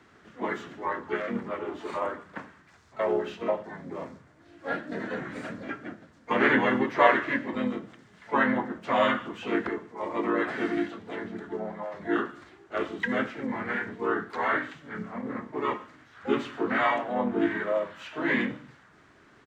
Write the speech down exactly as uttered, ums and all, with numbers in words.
places like that, and that is that I, I always stop when I'm done. But anyway, we'll try to keep within the framework of time for sake of uh, other activities and things that are going on here. As is mentioned, my name is Larry Price, and I'm going to put up this for now on the uh, screen.